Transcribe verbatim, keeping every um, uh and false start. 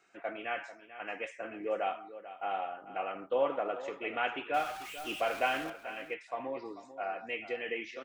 encaminats en aquesta millora de l'entorn, de l'acció climàtica, i per tant, en aquests famosos Next Generation